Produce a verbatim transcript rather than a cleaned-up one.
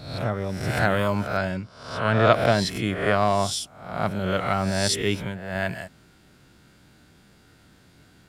carry on carry on playing. So I ended up going to Q P R, having a look around there, speaking with them.